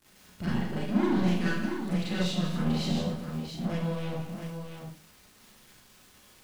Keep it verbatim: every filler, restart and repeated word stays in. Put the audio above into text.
But like, like, like traditional formation, formation,